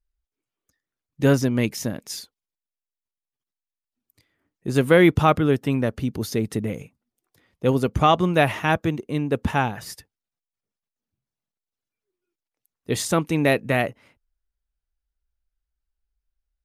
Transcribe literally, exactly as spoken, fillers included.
doesn't make sense. It's a very popular thing that people say today. There was a problem that happened in the past. There's something that that